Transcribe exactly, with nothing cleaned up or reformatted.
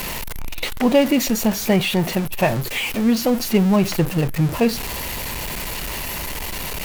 Although this assassination attempt fails, it resulted in Weiss developing post